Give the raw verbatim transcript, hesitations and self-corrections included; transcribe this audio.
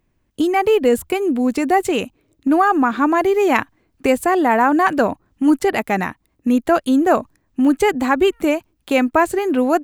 ᱤᱧ ᱟᱹᱰᱤ ᱨᱟᱹᱥᱠᱟᱹᱧ ᱵᱩᱡᱷ ᱮᱫᱟ ᱡᱮ ᱱᱚᱶᱟ ᱢᱟᱦᱟᱢᱟᱹᱨᱤ ᱨᱮᱭᱟᱜ ᱛᱮᱥᱟᱨ ᱞᱟᱲᱟᱣᱱᱟᱜ ᱫᱚ ᱢᱩᱪᱟᱹᱫ ᱟᱠᱟᱱᱟ ᱾ ᱱᱤᱛᱚᱜ ᱤᱧ ᱫᱚ ᱢᱩᱪᱟᱹᱫ ᱫᱷᱟᱹᱵᱤᱡᱛᱮ ᱠᱮᱢᱯᱟᱥ ᱨᱮᱧ ᱨᱩᱣᱟᱹᱲ